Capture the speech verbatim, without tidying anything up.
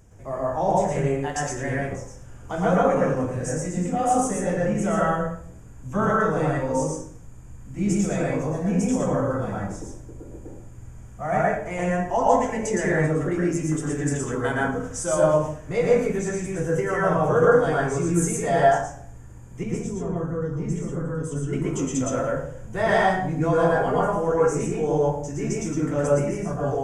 or, or alternating exterior angles. Another way to look at this is you can also say that these are vertical angles, these two angles, and these two are vertical angles. Alright? And alternate interior angles are pretty easy for students to remember. So maybe if you just use the theorem of vertical angles, you would see that these two are vertical, these two are vertical equal to each other. Then you know that one over four is equal to these two because these are both